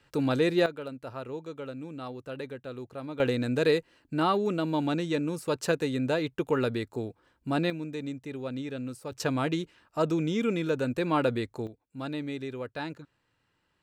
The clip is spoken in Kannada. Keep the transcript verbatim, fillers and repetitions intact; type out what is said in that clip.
ಮತ್ತು ಮಲೇರಿಯಾಗಳಂತಹ ರೋಗಗಳನ್ನು ನಾವು ತಡೆಗಟ್ಟಲು ಕ್ರಮಗಳೇನೆಂದರೆ, ನಾವು ನಮ್ಮ ಮನೆಯನ್ನು ಸ್ವಚ್ಛತೆಯಿಂದ ಇಟ್ಟುಕೊಳ್ಳಬೇಕು. ಮನೆ ಮುಂದೆ ನಿಂತಿರುವ ನೀರನ್ನು ಸ್ವಚ್ಛ ಮಾಡಿ, ಅದು ನೀರು ನಿಲ್ಲದಂತೆ ಮಾಡಬೇಕು. ಮನೆ ಮೇಲಿರುವ ಟ್ಯಾಂಕ್